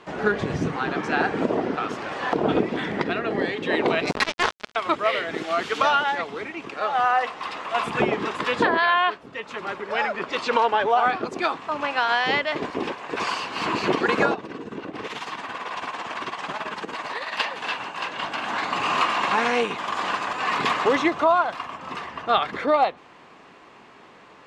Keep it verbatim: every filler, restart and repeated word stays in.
purchase some items at Costco. I don't know where Adrian went. I don't have a brother anymore. Goodbye. Yeah, no, where did he go? Bye. Let's leave. Let's ditch him. Uh, Let's ditch him. I've been waiting to ditch him all my life. All right, let's go. Oh my God. Where'd he go? Hey, where's your car? Oh, crud.